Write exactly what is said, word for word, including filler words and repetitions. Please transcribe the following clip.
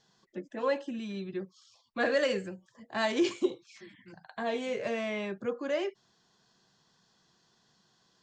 Tem que ter um equilíbrio. Mas beleza. Aí, aí é, procurei